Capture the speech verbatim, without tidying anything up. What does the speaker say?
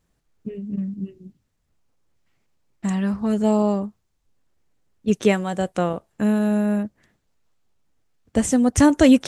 うんうんうん。なるほど。雪山だと。うーん。私もちゃんと雪